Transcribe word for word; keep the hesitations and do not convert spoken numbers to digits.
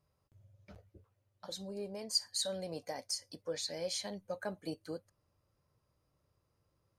Els moviments són limitats i posseeixen poca amplitud.